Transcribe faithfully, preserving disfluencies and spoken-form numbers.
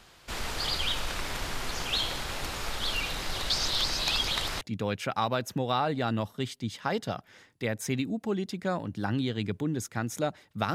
Die deutsche Arbeitsmoral ja noch richtig heiter. Der C D U-Politiker und langjährige Bundeskanzler war